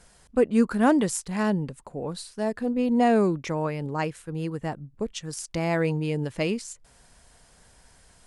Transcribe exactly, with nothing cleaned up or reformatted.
But you can understand, of course, there can be no joy in life for me with that butcher staring me in the face.